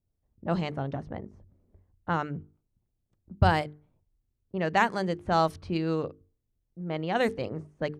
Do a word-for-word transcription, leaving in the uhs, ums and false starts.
no hands-on adjustments. Um, but, you know, that lends itself to many other things, like